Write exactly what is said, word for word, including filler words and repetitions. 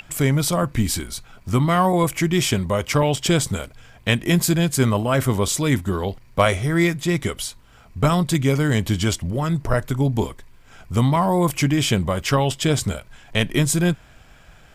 Famous art pieces, The Marrow of Tradition by Charles Chesnutt, and Incidents in the Life of a Slave Girl by Harriet Jacobs, bound together into just one practical book. The Marrow of Tradition by Charles Chesnutt and Incident